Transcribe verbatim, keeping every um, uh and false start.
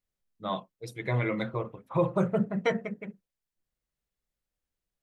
No, explícamelo mejor, por favor.